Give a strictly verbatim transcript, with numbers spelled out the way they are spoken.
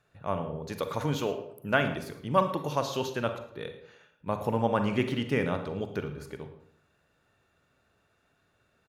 あの実は花粉症ないんですよ。今んとこ発症してなくって、まあ、このまま逃げ切りてえなって思ってるんですけど、